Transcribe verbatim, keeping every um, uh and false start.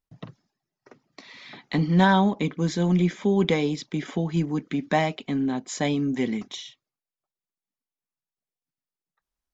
And now it was only four days before he would be back in that same village.